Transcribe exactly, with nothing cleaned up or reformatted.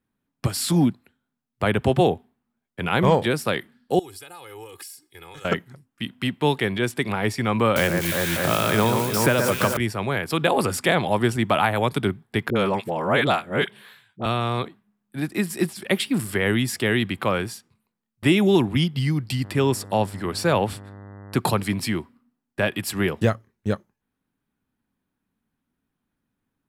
pursued by the popo. And I'm oh. just like, oh, is that how it works? You know, like pe- people can just take my I C number and, and, and uh, you know, you know set up a company somewhere. So that was a scam, obviously, but I wanted to take her along for a ride, lah, right? Uh, it, it's, it's actually very scary because they will read you details of yourself to convince you that it's real. Yeah, yeah.